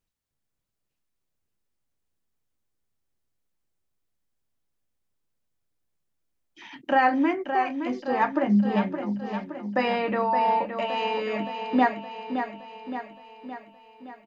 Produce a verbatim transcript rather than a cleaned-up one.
Realmente, realmente estoy aprendiendo, estoy aprendiendo, pero, pero eh, me, ha- me, ha- me, ha- me, ha- me, ha-